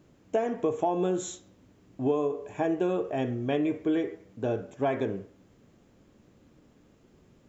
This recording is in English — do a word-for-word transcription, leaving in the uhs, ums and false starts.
ten performers will handle and manipulate the dragon